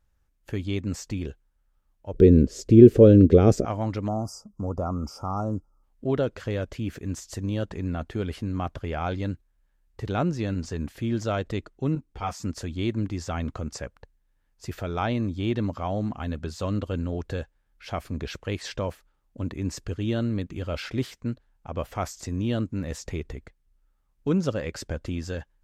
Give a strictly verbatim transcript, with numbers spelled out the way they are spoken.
für jeden Stil. Ob in stilvollen Glasarrangements, modernen Schalen oder kreativ inszeniert in natürlichen Materialien, Tillansien sind vielseitig und passen zu jedem Designkonzept. Sie verleihen jedem Raum eine besondere Note, schaffen Gesprächsstoff und inspirieren mit ihrer schlichten, aber faszinierenden Ästhetik. Unsere Expertise